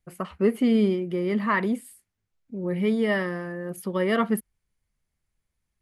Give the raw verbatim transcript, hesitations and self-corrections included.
صاحبتي جايلها عريس، وهي صغيرة في السن.